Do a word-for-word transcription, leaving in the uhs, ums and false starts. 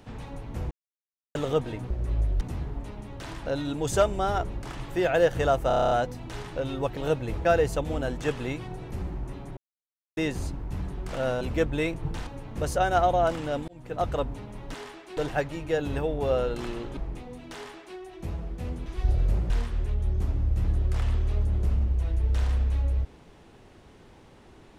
الغبلي المسمى في عليه خلافات. الوك الغبلي كانوا يسمونه الجبلي، القبلي، بس أنا أرى أن ممكن أقرب للحقيقة اللي هو